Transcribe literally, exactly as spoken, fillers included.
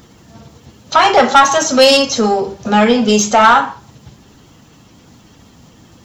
Find the fastest way to Marine Vista.